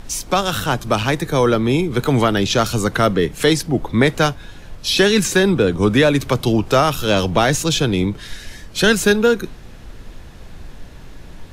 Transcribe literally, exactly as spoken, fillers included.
ספר אחת בהייטק העולמי, וכמובן האישה החזקה בפייסבוק, מטה, שריל סנדברג, הודיעה על התפטרותה אחרי ארבע עשרה שנים. שריל סנדברג